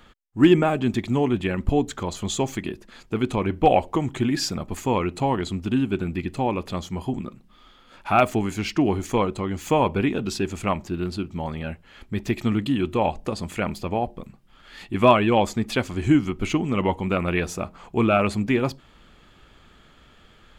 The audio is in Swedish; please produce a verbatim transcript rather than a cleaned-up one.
Reimagine Technology är en podcast från Sofigate där vi tar dig bakom kulisserna på företagen som driver den digitala transformationen. Här får vi förstå hur företagen förbereder sig för framtidens utmaningar med teknologi och data som främsta vapen. I varje avsnitt träffar vi huvudpersonerna bakom denna resa och lär oss om deras